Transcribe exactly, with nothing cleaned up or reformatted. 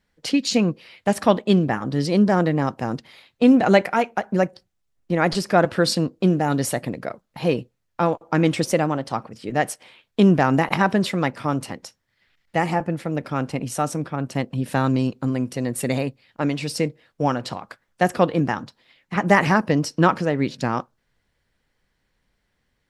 teaching, that's called inbound. There's inbound and outbound. In like I, I like, you know, I just got a person inbound a second ago. Hey, oh, I'm interested. I want to talk with you. That's inbound. That happens from my content. That happened from the content. He saw some content. He found me on LinkedIn and said, hey, I'm interested. Want to talk. That's called inbound. That happened not because I reached out.